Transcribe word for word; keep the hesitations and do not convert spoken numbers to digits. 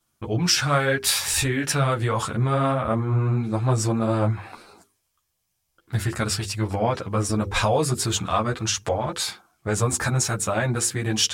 Umschaltfilter, wie auch immer, ähm, nochmal so eine, mir fehlt gerade das richtige Wort, aber so eine Pause zwischen Arbeit und Sport, weil sonst kann es halt sein, dass wir den